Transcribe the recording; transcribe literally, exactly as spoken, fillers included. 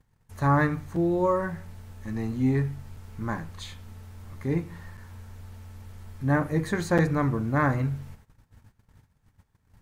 time for, and then you match. Okay, now exercise number nine,